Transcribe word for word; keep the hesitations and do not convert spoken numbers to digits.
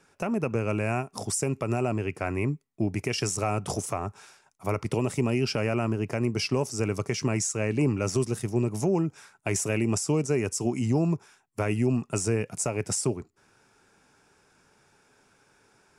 אתה מדבר עליה, חוסיין פנה לאמריקנים, הוא ביקש עזרה דחופה, אבל הפתרון הכי מהיר שהיה לאמריקנים בשלוף זה לבקש מהישראלים לזוז לכיוון הגבול, הישראלים עשו את זה, יצרו איום, והאיום הזה עצר את הסורים.